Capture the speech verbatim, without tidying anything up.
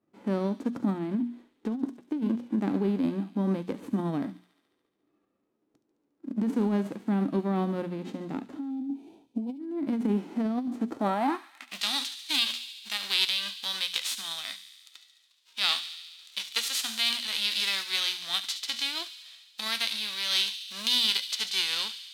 hill to climb, don't think that waiting will make it smaller. This was from overall motivation dot com. When there is a hill to climb, don't think that waiting will make it smaller. Yo, if this is something that you either really want to do or that you really need to do,